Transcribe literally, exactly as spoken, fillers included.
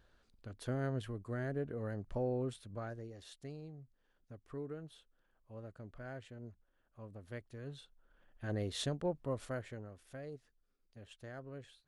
The terms were granted or imposed by the esteem, the prudence, or the compassion of the victors, and a simple profession of faith established